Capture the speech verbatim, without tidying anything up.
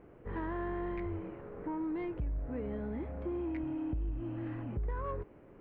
I will make it real indeed. Don't